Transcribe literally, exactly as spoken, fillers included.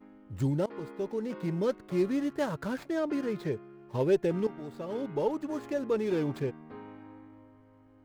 જૂના પુસ્તકોની કિંમત કેવી રીતે આકાશને આંબી રહી છે! હવે તેમનું પોસાવું બહુ જ મુશ્કેલ બની રહ્યું છે.